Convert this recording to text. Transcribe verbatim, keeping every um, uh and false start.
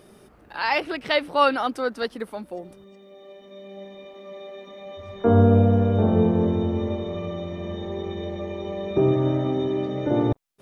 Eigenlijk geef gewoon een antwoord wat je ervan vond.